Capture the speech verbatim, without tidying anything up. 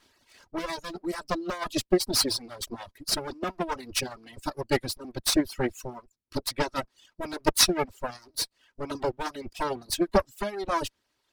We are the, we have the largest businesses in those markets. So we're number one in Germany. In fact, we're big as number two, three, four put together. We're number two in France. We're number one in Poland. So we've got very large